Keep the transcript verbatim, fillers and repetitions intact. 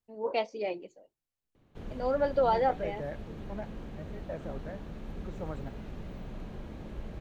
वो कैसे आएंगे सर, नॉर्मल तो आ नहीं पता जाते है हैं। क्या है उसको ना, ऐसे ऐसा होता है, कुछ समझना